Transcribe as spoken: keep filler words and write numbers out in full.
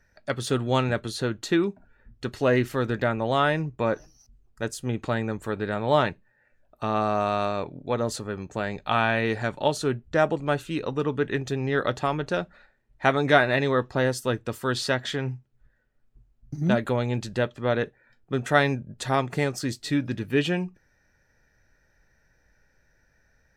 episode one and episode two to play further down the line, but that's me playing them further down the line. Uh, what else have I been playing? I have also dabbled my feet a little bit into Nier Automata. Haven't gotten anywhere past like the first section. Mm-hmm. Not going into depth about it. Been trying Tom Clancy's two, The Division.